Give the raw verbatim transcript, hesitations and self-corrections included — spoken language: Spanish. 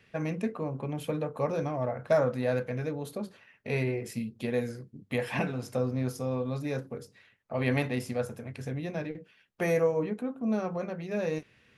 Exactamente, con, con un sueldo acorde, ¿no? Ahora, claro, ya depende de gustos. Eh, si quieres viajar a los Estados Unidos todos los días, pues obviamente ahí sí vas a tener que ser millonario. Pero yo creo que una buena vida es